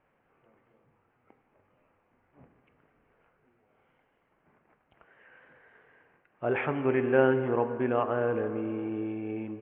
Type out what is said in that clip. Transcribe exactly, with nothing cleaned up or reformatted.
الحمد لله رب العالمين